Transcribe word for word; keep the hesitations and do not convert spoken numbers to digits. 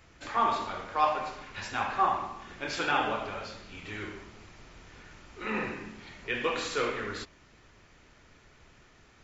promised by the prophets has now come. And so now what does he do? It looks so irresponsible.